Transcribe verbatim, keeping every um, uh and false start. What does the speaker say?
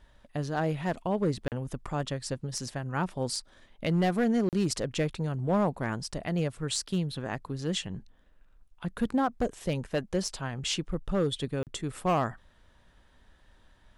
as I had always been with the projects of Missus Van Raffles, and never in the least objecting on moral grounds to any of her schemes of acquisition. I could not but think that this time she proposed to go too far.